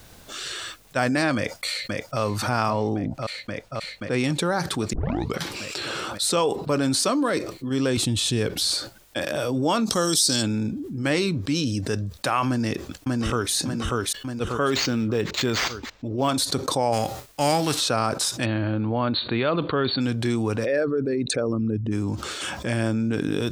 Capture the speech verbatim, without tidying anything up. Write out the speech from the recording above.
dynamic of how they interact with each other. So, but in some relationships, uh, one person may be the dominant person, person, the person that just wants to call all the shots and wants the other person to do whatever they tell them to do, and uh,